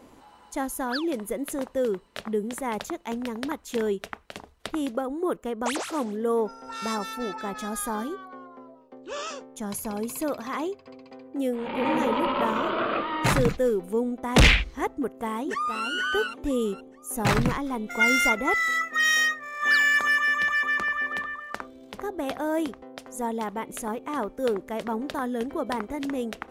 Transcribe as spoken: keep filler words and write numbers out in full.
Chó sói liền dẫn sư tử đứng ra trước ánh nắng mặt trời. Thì bỗng một cái bóng khổng lồ bao phủ cả chó sói. Chó sói sợ hãi, nhưng cũng ngay lúc đó, sư tử vung tay hất một cái, một cái tức thì sói ngã lăn quay ra đất. Các bé ơi, do là bạn sói ảo tưởng cái bóng to lớn của bản thân mình